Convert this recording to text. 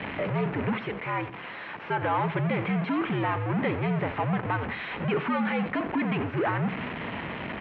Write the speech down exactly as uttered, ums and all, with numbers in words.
ngay từ lúc triển khai. Do đó, vấn đề then chốt là muốn đẩy nhanh giải phóng mặt bằng, địa phương hay cấp quyết định dự án